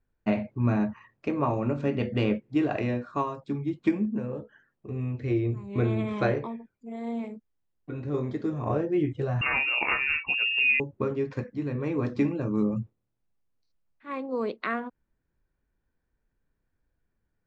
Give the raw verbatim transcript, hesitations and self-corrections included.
Hạt mà cái màu nó phải đẹp đẹp, với lại à, kho chung với trứng nữa. Ừm, thì mình À, phải ok. bình thường cho tôi hỏi, ví dụ như là bao nhiêu thịt với lại mấy quả trứng là vừa? Hai người ăn